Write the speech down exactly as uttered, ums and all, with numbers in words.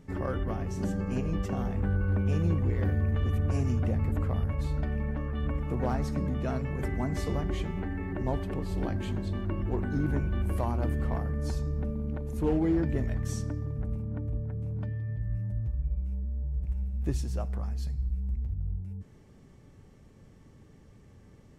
Card rises anytime, anywhere, with any deck of cards. The rise can be done with one selection, multiple selections, or even thought-of cards. Throw away your gimmicks. This is Uprising.